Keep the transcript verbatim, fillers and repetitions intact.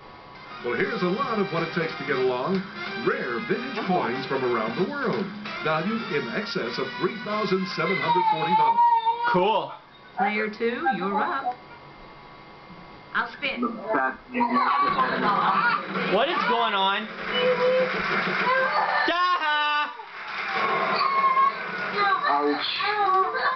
Well, here's a lot of what it takes to get along. Rare vintage coins from around the world, valued in excess of three thousand seven hundred forty dollars. Cool. Player two, you're up. I'll spin. What is going on? Ouch.